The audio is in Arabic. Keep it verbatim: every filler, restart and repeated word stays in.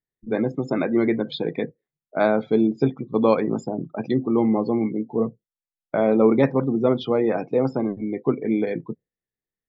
ده ناس مثلًا قديمة جدًا في الشركات، آآ في السلك القضائي مثلًا هتلاقيهم كلّهم معظمهم من كورة. آآ لو رجعت برضه بالزمن شوية هتلاقي مثلًا إن كل ال الكت